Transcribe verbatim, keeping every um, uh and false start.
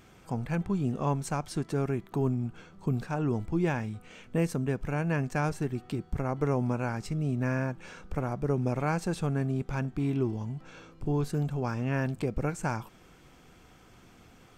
ของท่านผู้หญิงออมทรัพย์สุจริตกุลคุณข้าหลวงผู้ใหญ่ในสมเด็จพระนางเจ้าสิริกิติ์พระบรมราชินีนาถพระบรมราชชนนีพันปีหลวงผู้ซึ่งถวายงานเก็บรักษา